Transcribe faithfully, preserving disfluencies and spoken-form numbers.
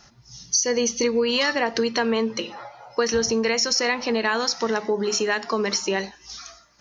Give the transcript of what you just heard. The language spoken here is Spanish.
Se distribuía gratuitamente, pues los ingresos eran generados por la publicidad comercial.